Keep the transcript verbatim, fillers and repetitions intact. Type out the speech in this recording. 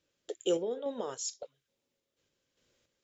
Илону Маску.